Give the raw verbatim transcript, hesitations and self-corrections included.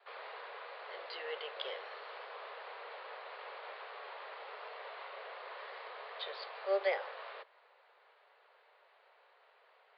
and do it again. Just pull down.